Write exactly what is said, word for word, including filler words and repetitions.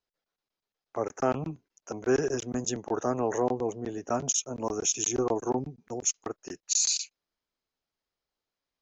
Per tant, també és menys important el rol dels militants en la decisió del rumb dels partits.